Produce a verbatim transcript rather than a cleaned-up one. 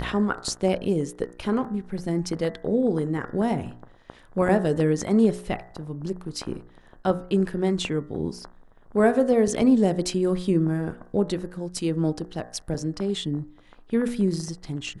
how much there is that cannot be presented at all in that way. Wherever there is any effect of obliquity, of incommensurables, wherever there is any levity or humor or difficulty of multiplex presentation, he refuses attention.